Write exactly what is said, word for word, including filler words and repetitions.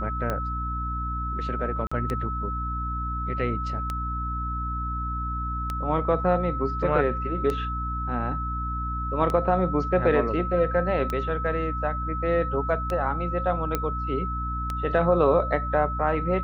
একটা বেসরকারি কোম্পানিতে ঢুকবো, এটাই ইচ্ছা। তোমার কথা আমি বুঝতে তোমার পেরেছি বেশ। হ্যাঁ, তোমার কথা আমি বুঝতে হ্যাঁ, বলো। পেরেছি। তো এখানে বেসরকারি চাকরিতে ঢোকাচ্ছে, আমি যেটা মনে করছি সেটা হলো একটা প্রাইভেট